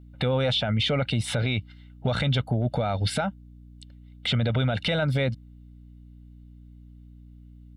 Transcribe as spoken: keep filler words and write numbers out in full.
תיאוריה שהמשעול הקיסרי הוא אכן ג'קורוקו הארוסה. כשמדברים על קלנבד,